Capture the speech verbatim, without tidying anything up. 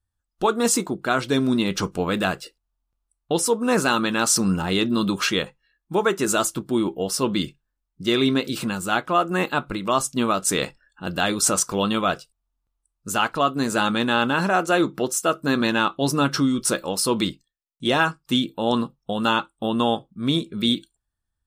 Poďme si ku každému niečo povedať. Osobné zámená sú najjednoduchšie. Vo vete zastupujú osoby. Delíme ich na základné a privlastňovacie a dajú sa skloňovať. Základné zámená nahrádzajú podstatné mená označujúce osoby. Ja, ty, on, ona, ono, my, vy.